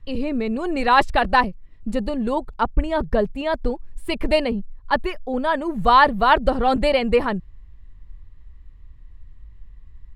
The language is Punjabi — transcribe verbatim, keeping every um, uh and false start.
ਇਹ ਮੈਨੂੰ ਨਿਰਾਸ਼ ਕਰਦਾ ਹੈ ਜਦੋਂ ਲੋਕ ਆਪਣੀਆਂ ਗ਼ਲਤੀਆਂ ਤੋਂ ਸਿੱਖਦੇ ਨਹੀਂ ਅਤੇ ਉਨ੍ਹਾਂ ਨੂੰ ਵਾਰ ਵਾਰ ਦੁਹਰਾਉਂਦੇ ਰਹਿੰਦੇ ਹਨ